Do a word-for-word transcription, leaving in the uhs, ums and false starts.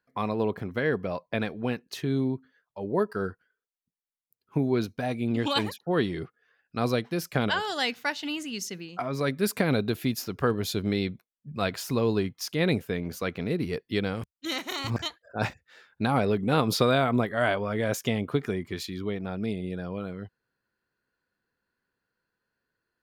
on a little conveyor belt, and it went to a worker who was bagging your what? things for you. And I was like, this kind of... Oh, like Fresh and Easy used to be. I was like, this kind of defeats the purpose of me, like, slowly scanning things like an idiot, you know? I, now I look dumb. So now I'm like, all right, well, I got to scan quickly because she's waiting on me, you know, whatever.